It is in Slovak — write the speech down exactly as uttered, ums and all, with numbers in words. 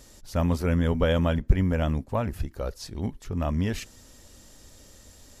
Samozrejme, obaja mali primeranú kvalifikáciu, čo nám je